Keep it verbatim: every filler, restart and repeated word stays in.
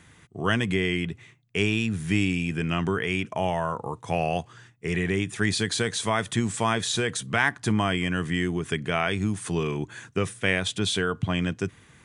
Renegade A V, the number eight R, or call eight eight eight, three six six, five two five six. Back to my interview with the guy who flew the fastest airplane at the